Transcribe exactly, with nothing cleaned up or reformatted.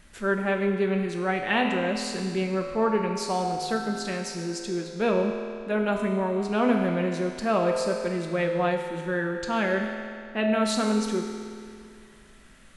For having given his right address and being reported in solvent circumstances as to his bill, though nothing more was known of him at his hotel except that his way of life was very retired, had no summons to